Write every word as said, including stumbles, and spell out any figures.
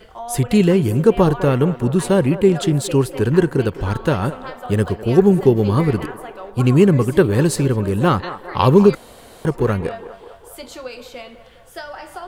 சிட்டில எங்க பார்த்தாலும் புதுசா ரீடெயில் செயின் ஸ்டோர்ஸ் திறந்திருக்கிறத பார்த்தா எனக்கு கோபம் கோபமா வருது. இனிமே நம்ம கிட்ட வேலை செய்யறவங்க எல்லாம் அவங்க போறாங்க.